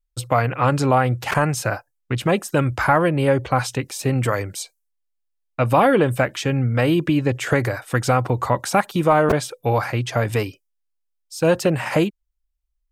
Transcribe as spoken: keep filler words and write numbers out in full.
caused by an underlying cancer, which makes them paraneoplastic syndromes. A viral infection may be the trigger, for example Coxsackie virus or H I V. Certain H